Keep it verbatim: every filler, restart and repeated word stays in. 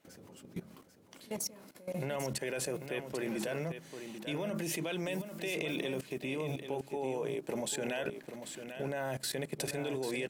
Gracias por su tiempo. Gracias a ustedes. No, muchas gracias a ustedes no, por invitarnos. Por y bueno, principalmente, y bueno, principalmente el, el objetivo es un poco eh, promocionar, promocionar unas acciones que está haciendo el gobierno.